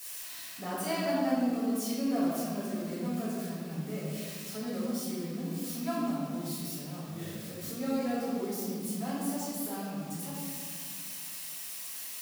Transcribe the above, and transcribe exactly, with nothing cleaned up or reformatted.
낮에 간다는 건 지금과 마찬가지로 네 명까지 가능한데 저는 여섯 시에 오면 두 명만 모일 수 있어요. 두 명이라도 모일 수 있지만 사실상